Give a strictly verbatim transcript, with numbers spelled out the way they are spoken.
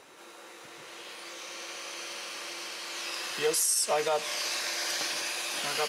Yes, I got I got